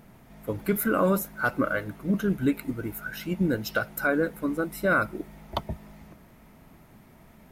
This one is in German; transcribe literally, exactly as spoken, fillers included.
Vom Gipfel aus hat man einen guten Blick über die verschiedenen Stadtteile von Santiago.